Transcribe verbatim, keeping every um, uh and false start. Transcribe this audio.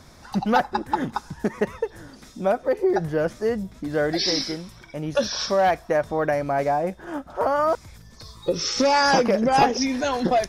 my, my friend here, Justin, he's already taken, and he's cracked that Fortnite, my guy. Huh? Fuck, okay, bro, she's on my